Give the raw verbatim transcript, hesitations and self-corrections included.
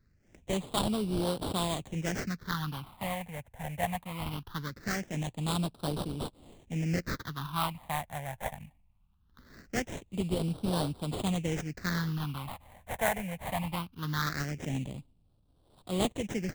This final year saw a congressional calendar filled with pandemic-related public health and economic crises in the midst of a hard-fought election. Let's begin hearing from some of those returning members, starting with Senator Lamar Alexander. Elected to the